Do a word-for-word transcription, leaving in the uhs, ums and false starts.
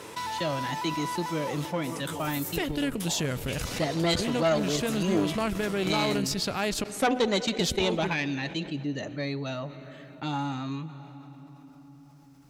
show, and I think it's super important to find people druk op de server, echt. That mesh well with you. Something that you can stand behind, and I think you do that very well. Um,